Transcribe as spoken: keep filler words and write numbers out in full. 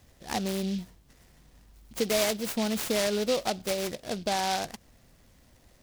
I mean, today I just want to share a little update about